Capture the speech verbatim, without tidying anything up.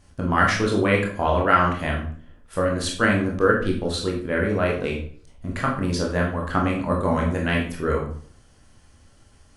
The marsh was awake all around him, for in the spring the bird people sleep very lightly, and companies of them were coming or going the night through.